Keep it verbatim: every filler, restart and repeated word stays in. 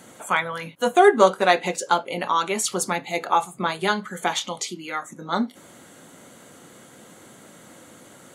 finally. The third book that I picked up in August was my pick off of my Young Professional T B R for the month.